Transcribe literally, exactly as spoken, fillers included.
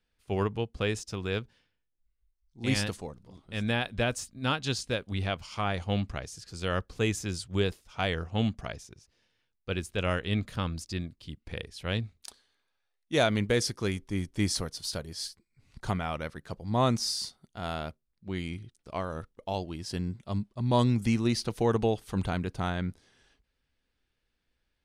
affordable place to live. Least and, affordable. And that that's not just that we have high home prices, because there are places with higher home prices, but it's that our incomes didn't keep pace, right? Yeah, I mean, basically, the, these sorts of studies come out every couple months. Uh, we are always in um, among the least affordable from time to time.